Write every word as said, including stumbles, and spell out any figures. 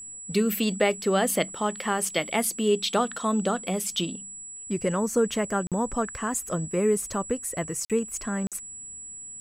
Do feedback to us at podcast at s b h dot com dot s g. You can also check out more podcasts on various topics at The Straits Times